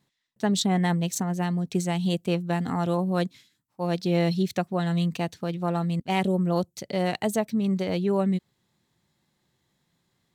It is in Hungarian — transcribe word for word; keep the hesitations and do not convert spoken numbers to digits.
Nem is nagyon emlékszem az elmúlt tizenhét évben arról, hogy, hogy hívtak volna minket, hogy valami elromlott. Ezek mind jól működnek.